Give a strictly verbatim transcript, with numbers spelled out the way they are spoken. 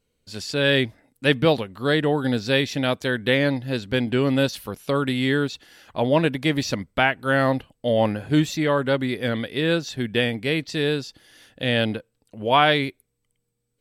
As I say, they've built a great organization out there. Dan has been doing this for thirty years. I wanted to give you some background on who C R W M is, who Dan Gates is, and why